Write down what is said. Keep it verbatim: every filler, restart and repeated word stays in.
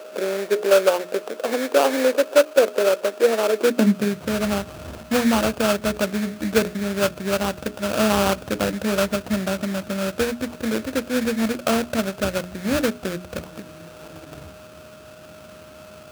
मुझे पूरा long trip तो हम क्या हमेशा चेक करते रहते हैं कि हमारा जो टेम्परेचर है वो हमारा क्या होता है, कभी गर्मी हो जाती है रात के रात के टाइम थोड़ा सा ठंडा सा मौसम हो जाता है, इसके लिए क्योंकि हमारी अर्थ हमेशा करती है रोटेट करती है।